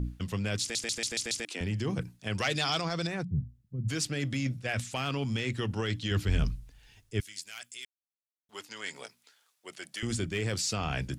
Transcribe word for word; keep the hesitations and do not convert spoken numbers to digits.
And from that, can he do it? And right now, I don't have an answer. But this may be that final make or break year for him. If he's not able with New England, with the dudes that they have signed, the